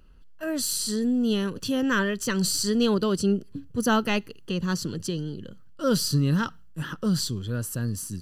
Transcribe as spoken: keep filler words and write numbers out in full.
二十年，天哪！讲十年我都已经不知道该给他什么建议了。二十年，他二十五岁到三十四